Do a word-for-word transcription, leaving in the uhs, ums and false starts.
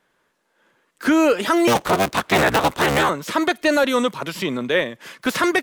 그 향유옥합을 밖에 내다가 팔면 삼백 데나리온을 받을 수 있는데 그 삼백